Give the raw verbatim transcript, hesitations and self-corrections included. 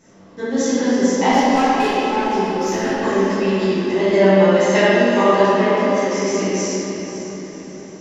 Number six is S one eight five zero seven nine three Q and the date of birth is seventeen August nineteen sixty-six.